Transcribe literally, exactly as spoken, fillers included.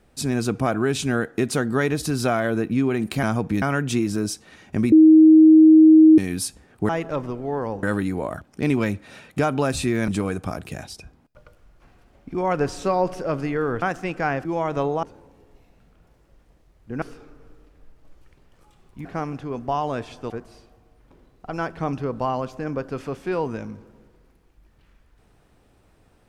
listening as a parishioner, it's our greatest desire that you would encounter, I hope you encounter Jesus and be news light of the world wherever you are. Anyway, God bless you and enjoy the podcast. You are the salt of the earth. I think I have, you are the light. Do not. You come to abolish the prophets. I've not come to abolish them, but to fulfill them.